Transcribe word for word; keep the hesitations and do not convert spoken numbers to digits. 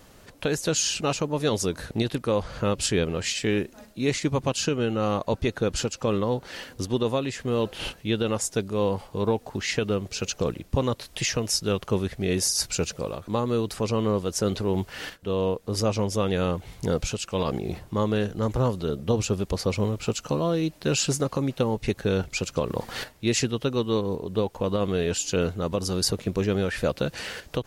To jest też nasz obowiązek, nie tylko przyjemność. Jeśli popatrzymy na opiekę przedszkolną, zbudowaliśmy od jedenastego roku siedem przedszkoli, ponad tysiąc dodatkowych miejsc w przedszkolach. Mamy utworzone nowe centrum do zarządzania przedszkolami. Mamy naprawdę dobrze wyposażone przedszkola i też znakomitą opiekę przedszkolną. Jeśli do tego do, dokładamy jeszcze na bardzo wysokim poziomie oświatę, to